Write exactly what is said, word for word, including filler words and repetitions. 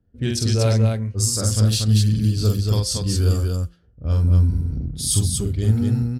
viel zu sagen. Das ist einfach nicht, nicht wie dieser Thoughts, die wir ähm, zu, zu gehen.